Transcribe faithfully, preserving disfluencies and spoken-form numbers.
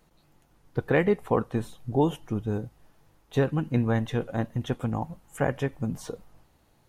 The credit for this goes to the German inventor and entrepreneur Friedrich Winzer.